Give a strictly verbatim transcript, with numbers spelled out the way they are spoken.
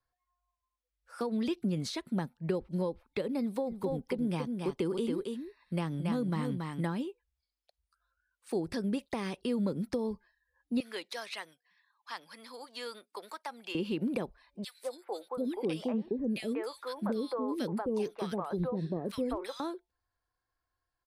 Không liếc nhìn sắc mặt đột ngột trở nên vô cùng kinh ngạc của Tiểu Yến, nàng mơ màng nói: phụ thân biết ta yêu Mẫn Tô, nhưng người cho rằng Hoàng huynh Hú Dương cũng có tâm địa hiểm độc, giống phụ quân của huynh ấy, nếu cứu Mẫn Tô vẫn chẳng còn bỏ trốn. Sau đó